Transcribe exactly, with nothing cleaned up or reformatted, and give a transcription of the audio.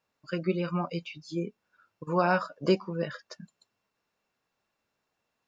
régulièrement étudiées, voire découvertes.